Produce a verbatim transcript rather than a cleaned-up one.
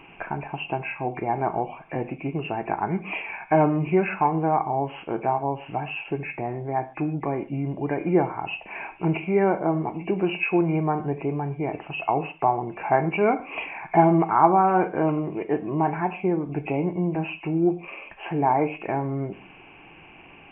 hast, dann schau gerne auch äh, die Gegenseite an. Ähm, hier schauen wir auf, äh, darauf, was für einen Stellenwert du bei ihm oder ihr hast. Und hier, ähm, du bist schon jemand, mit dem man hier etwas aufbauen könnte, ähm, aber ähm, man hat hier Bedenken, dass du vielleicht ähm,